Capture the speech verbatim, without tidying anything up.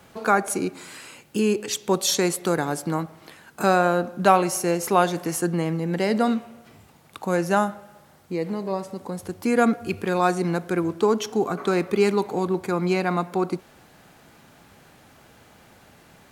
lokaciji i pod šesto razno. Da li se slažete sa dnevnim redom? Tko je za? Jednoglasno konstatiram i prelazim na prvu točku, a to je prijedlog odluke o mjerama poticanja